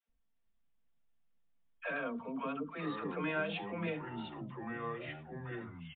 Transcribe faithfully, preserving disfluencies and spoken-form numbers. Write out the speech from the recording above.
É, eu concordo com isso. Eu também acho que o mer...